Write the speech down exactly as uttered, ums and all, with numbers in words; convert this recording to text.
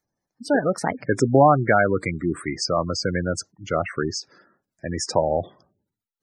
That's what it looks like. It's a blonde guy looking goofy, so I'm assuming that's Josh Freese. And he's tall.